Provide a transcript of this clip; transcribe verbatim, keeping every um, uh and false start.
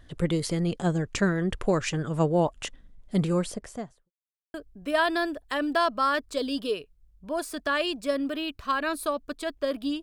to produce any other turned portion of a watch, and your success. Dayanand Ahmedabad चली गे। वो सताई जनवरी ठारां सौ पचहत्तर गी